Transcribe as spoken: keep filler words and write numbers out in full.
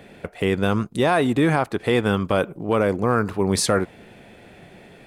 pay them. Yeah, you do have to pay them. But what I learned when we started